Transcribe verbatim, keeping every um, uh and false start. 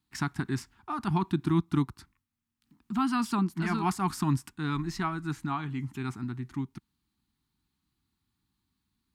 gesagt hat, ist, ah, der hat die Trut gedruckt. Was auch sonst. Also ja, was auch sonst. Ähm, ist ja das Naheliegendste, dass an der die Trut